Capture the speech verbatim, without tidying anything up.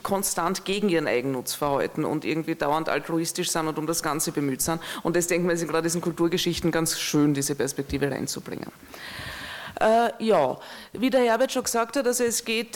konstant gegen ihren Eigennutz verhalten und irgendwie dauernd altruistisch sind und um das Ganze bemüht sind. Und das denken wir, ist gerade in Kulturgeschichten ganz schön, diese Perspektive reinzubringen. Äh, ja, wie der Herbert schon gesagt hat, also es geht